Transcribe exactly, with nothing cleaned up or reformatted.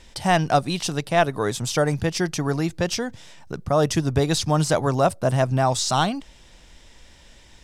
ten of each of the categories, from starting pitcher to relief pitcher, probably two of the biggest ones that were left that have now signed.